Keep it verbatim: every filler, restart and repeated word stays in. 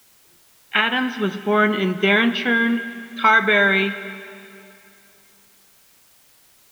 Adams was born in Derrinturn, Carbery,